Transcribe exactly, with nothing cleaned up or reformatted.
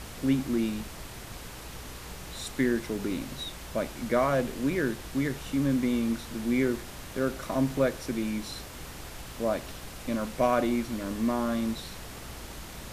completely spiritual beings. Like God, we are we are human beings. We are there are complexities like in our bodies and our minds